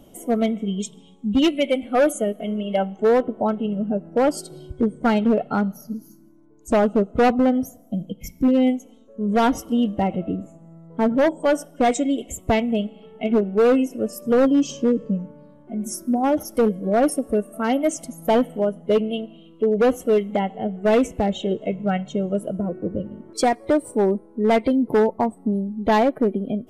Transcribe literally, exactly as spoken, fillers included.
This woman reached deep within herself and made a vow to continue her quest to find her answers, solve her problems, and experience vastly better days. Her hope was gradually expanding and her worries were slowly shrinking, and the small still voice of her finest self was beginning to whisper that a very special adventure was about to begin. Chapter four. Letting Go of Me. Diacrity and